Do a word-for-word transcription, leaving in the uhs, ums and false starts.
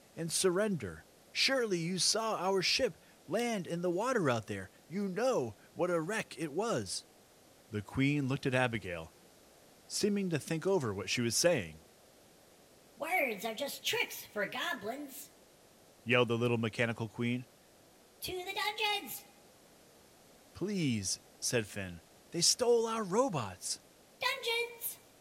and surrender. Surely you saw our ship land in the water out there. You know what a wreck it was." The queen looked at Abigail, seeming to think over what she was saying. "Words are just tricks for goblins," yelled the little mechanical queen. "To the dungeons!" "Please," said Finn. "They stole our robots." "Dungeons!"